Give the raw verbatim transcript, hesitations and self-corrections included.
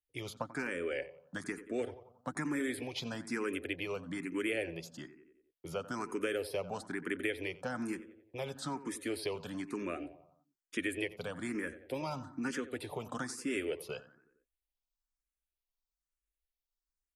и успокаивая, до тех пор, пока мое измученное тело не прибило к берегу реальности. Затылок ударился об острые прибрежные камни, на лицо опустился утренний туман. Через некоторое время туман начал потихоньку рассеиваться.